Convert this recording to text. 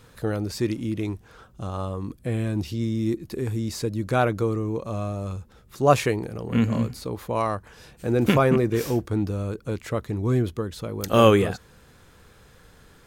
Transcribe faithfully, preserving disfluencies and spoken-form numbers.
around the city eating. Um, and he he said, you got to go to uh, Flushing. And I'm like, mm-hmm. oh, it's so far. And then finally they opened a, a truck in Williamsburg, so I went. Oh, yeah.